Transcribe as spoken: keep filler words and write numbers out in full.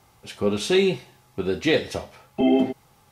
It's called a C with a G at the top.